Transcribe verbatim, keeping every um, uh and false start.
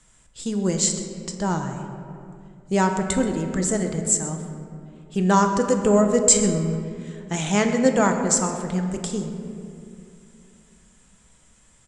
He wished to die. The opportunity presented itself. He knocked at the door of the tomb. A hand in the darkness offered him the key.